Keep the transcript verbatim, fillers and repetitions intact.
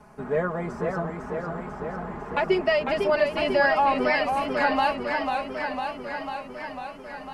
Their racism. Their racism. I think they just want to see their own race come up, come up, come up, come up, come up, come up.